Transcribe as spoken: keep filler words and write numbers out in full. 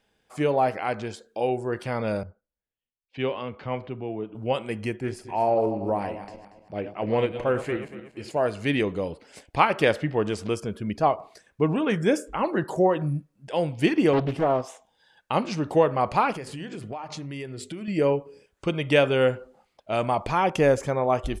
feel like I just over kind of feel uncomfortable with wanting to get this all right. Like I want it perfect as far as video goes. Podcast, people are just listening to me talk. But really this, I'm recording on video because I'm just recording my podcast. So you're just watching me in the studio, putting together uh, my podcast kind of like if